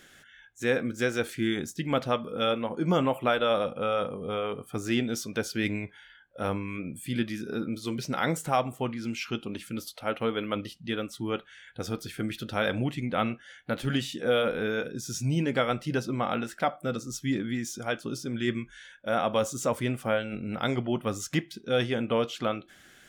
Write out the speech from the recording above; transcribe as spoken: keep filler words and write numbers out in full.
sehr mit sehr, sehr viel Stigmata äh, noch immer noch leider äh, äh, versehen ist und deswegen ähm, viele, die äh, so ein bisschen Angst haben vor diesem Schritt und ich finde es total toll, wenn man dich, dir dann zuhört. Das hört sich für mich total ermutigend an. Natürlich äh, ist es nie eine Garantie, dass immer alles klappt, ne? Das ist wie wie es halt so ist im Leben, äh, aber es ist auf jeden Fall ein, ein Angebot, was es gibt äh, hier in Deutschland.